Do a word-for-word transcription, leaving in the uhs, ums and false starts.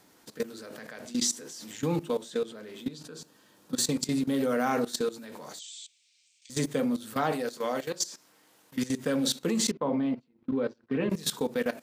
pelos atacadistas junto aos seus varejistas, no sentido de melhorar os seus negócios. Visitamos várias lojas, visitamos principalmente duas grandes cooperativas